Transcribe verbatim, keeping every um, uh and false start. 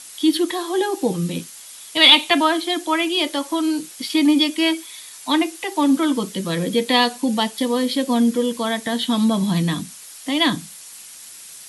কিছুটা হলেও কমবে। এবার একটা বয়সের পরে গিয়ে তখন সে নিজেকে অনেকটা কন্ট্রোল করতে পারবে, যেটা খুব বাচ্চা বয়সে কন্ট্রোল করাটা সম্ভব হয় না, তাই না?